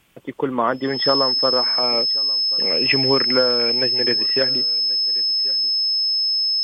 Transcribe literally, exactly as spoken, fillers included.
كل ما عندي، وإن شاء الله نفرح جمهور النجم الرياضي الساحلي.